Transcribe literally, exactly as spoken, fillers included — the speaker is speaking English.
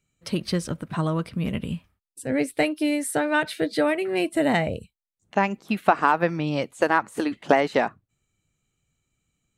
teachers of the Palawa community. So Ruth, thank you so much for joining me today. Thank you for having me. It's an absolute pleasure.